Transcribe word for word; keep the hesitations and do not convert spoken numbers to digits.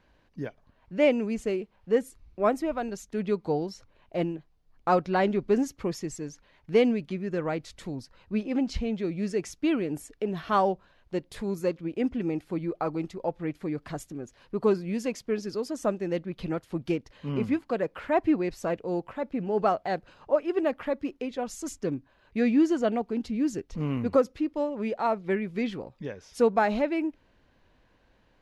Yeah. Then we say this, once we have understood your goals and outlined your business processes, then we give you the right tools. We even change your user experience in how the tools that we implement for you are going to operate for your customers, because user experience is also something that we cannot forget. Mm. If you've got a crappy website or a crappy mobile app or even a crappy H R system, your users are not going to use it mm. because people, we are very visual. Yes. So by having